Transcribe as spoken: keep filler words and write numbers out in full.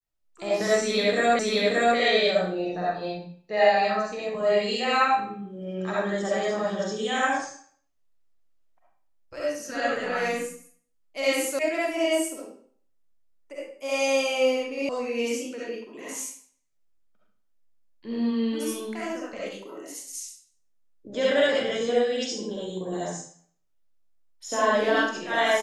Entonces sí, yo creo, sí, yo creo que dormir también. Te daría más tiempo de vida, mm, aprovecharías más los días. Pues la verdad es eso. ¿Qué prefieres tú? Eh, ¿vivir o vivir sin películas? Mm, ¿Músicas o películas? yo creo que prefiero vivir sin películas. O sea, yo la, la